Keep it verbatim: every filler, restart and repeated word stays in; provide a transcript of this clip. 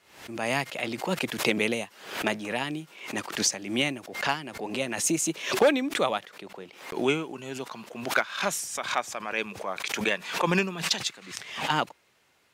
nyumba yake alikuwa akitutembelea majirani na kutusalimia na kukaa na kuongea na sisi. Kwa hiyo ni mtu wa watu kiukweli. Wewe unaweza kumkumbuka hasa hasa marehemu kwa kitu gani? Kwa maneno machache kabisa. Ah,